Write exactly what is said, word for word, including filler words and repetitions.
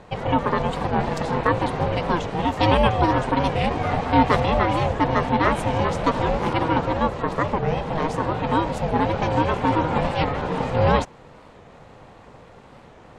No podemos hacer representantes públicos. En ellos podemos participar, pero también a nivel internacional se ve una situación, hay que reconocerlo, bastante ridícula. Es algo que no, sinceramente, no lo puedo reconocer. No es